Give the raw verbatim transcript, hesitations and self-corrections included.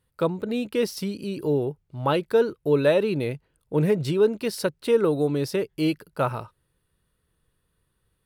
Company के CEO Michael O'Leary ने उन्हें जीवन के सच्चे लोगों में से एक कहा।